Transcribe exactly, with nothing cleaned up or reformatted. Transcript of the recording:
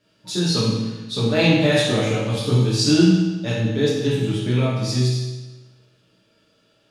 til som, som ren pass rusher og stå ved siden af den bedste defensive spiller de sidste